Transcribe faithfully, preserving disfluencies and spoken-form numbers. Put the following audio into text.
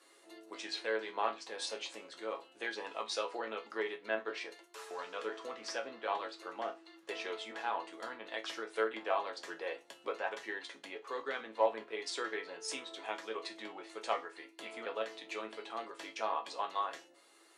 which is fairly modest as such things go. There's an upsell for an upgraded membership for another twenty-seven dollars per month that shows you how to earn an extra thirty dollars per day. But that appears to be a program involving paid surveys and seems to have little to do with photography. If you elect to join photography jobs online,